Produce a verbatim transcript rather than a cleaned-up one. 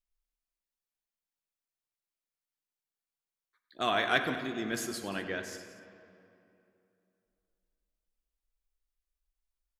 Oh, I, I completely missed this one, I guess.